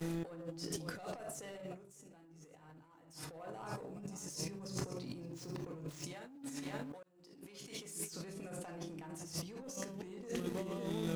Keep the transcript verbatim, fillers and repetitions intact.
Und die Körperzellen nutzen dann diese R N A als Vorlage, um dieses Virusprotein zu produzieren. Und wichtig ist es zu wissen, dass da nicht ein ganzes Virus gebildet wird,